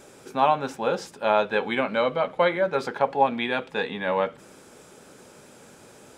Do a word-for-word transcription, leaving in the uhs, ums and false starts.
It's not on this list uh, that we don't know about quite yet. There's a couple on Meetup that, you know,